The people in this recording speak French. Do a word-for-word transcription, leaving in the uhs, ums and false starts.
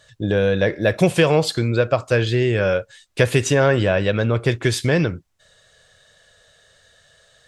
le- la, la conférence que nous a partagée euh, Cafétien il y a, il y a maintenant quelques semaines.